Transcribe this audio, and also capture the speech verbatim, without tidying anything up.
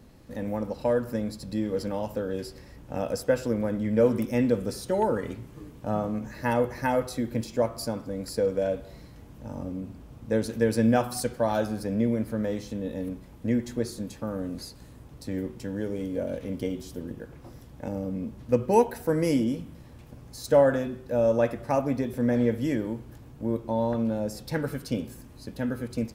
And one of the hard things to do as an author is, uh, especially when you know the end of the story, um, how, how to construct something so that um, there's, there's enough surprises and new information and new twists and turns to, to really uh, engage the reader. Um, the book, for me, started, uh, like it probably did for many of you, on uh, September fifteenth. September fifteenth,